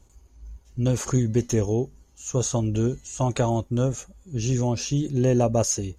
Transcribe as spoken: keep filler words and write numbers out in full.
neuf rue Bettéraud, soixante-deux, cent quarante-neuf, Givenchy-lès-la-Bassée